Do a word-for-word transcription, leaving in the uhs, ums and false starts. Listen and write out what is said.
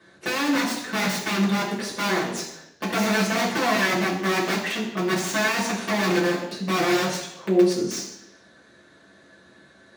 They must correspond on expanse, because there is therefore an element of reduction from the size of firmament to their last causes.